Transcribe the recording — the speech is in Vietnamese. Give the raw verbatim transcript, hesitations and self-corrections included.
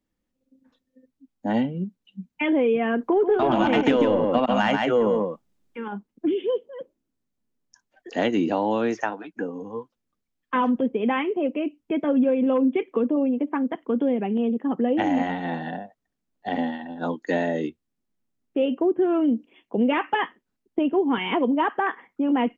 Đấy. Em thì uh, cú thứ có bằng lái chưa? Có bằng lái chưa? Chưa. Thế thì thôi, sao biết được. Không, tôi sẽ đoán theo cái cái tư duy logic của tôi, những cái phân tích của tôi thì bạn nghe thì có hợp lý. À, à, ok. Xe cứu thương cũng gấp á, xe cứu hỏa cũng gấp á, nhưng mà